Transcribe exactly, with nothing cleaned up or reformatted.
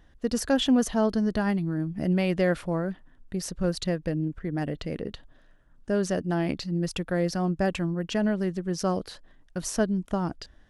The discussion was held in the dining room, and may, therefore, be supposed to have been premeditated. Those at night in Mister Grey's own bedroom were generally the result of sudden thought.